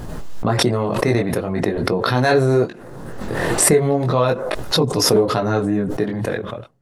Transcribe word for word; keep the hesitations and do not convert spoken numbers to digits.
牧のテレビとか見てると必ず専門家はちょっとそれを必ず言ってるみたいだから。